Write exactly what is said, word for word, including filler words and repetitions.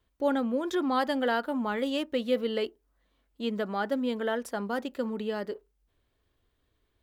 போன மூன்று மாதங்களாக மழையே பெய்யவில்லை. இந்த மாதம் எங்களால் சம்பாதிக்க முடியாது.